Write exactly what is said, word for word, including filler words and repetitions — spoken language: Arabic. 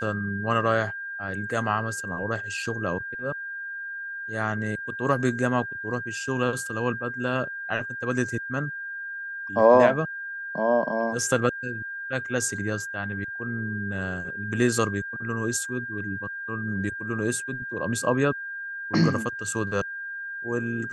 مثلا وانا رايح الجامعه مثلا او رايح الشغل او كده. يعني كنت بروح بالجامعه وكنت بروح بالشغل يا اسطى، اللي هو البدله، عارف انت بدله هيتمان اللي في اه اللعبه. اه يا اه اسطى البدله لا كلاسيك دي يا اسطى، يعني بيكون آه، البليزر بيكون لونه اسود، والبنطلون بيكون لونه اسود، والقميص ابيض، والجرافته سوداء،